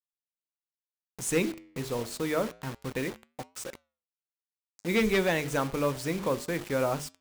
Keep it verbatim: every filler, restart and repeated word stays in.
Zinc is also your amphoteric oxide. You can give an example of zinc also if you are asked.